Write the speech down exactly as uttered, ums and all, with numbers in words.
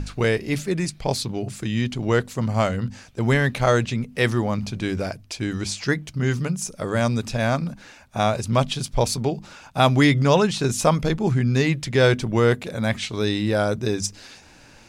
where if it is possible for you to work from home, then we're encouraging everyone to do that, to restrict movements around the town uh, as much as possible. Um, we acknowledge there's some people who need to go to work and actually uh, there's